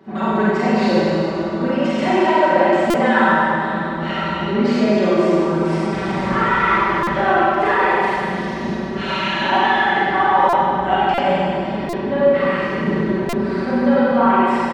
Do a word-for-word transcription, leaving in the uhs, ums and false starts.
Our protection. We need to take out the base now. Initiate drop sequence. Ah! Go! Done it! Ah, no! Okay. No path. No light.